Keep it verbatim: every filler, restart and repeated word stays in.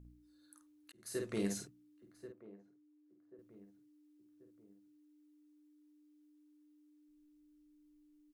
O que, que você pensa? O que, que você pensa? O que, que você pensa? O que, que você pensa?